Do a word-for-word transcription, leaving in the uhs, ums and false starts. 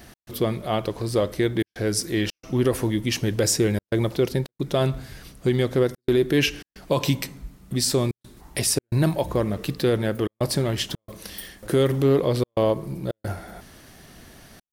Sokan álltak hozzá a kérdéshez, és újra fogjuk ismét beszélni a tegnap történtek után, hogy mi a következő lépés. Akik viszont egyszerűen nem akarnak kitörni ebből a nacionalista körből, az a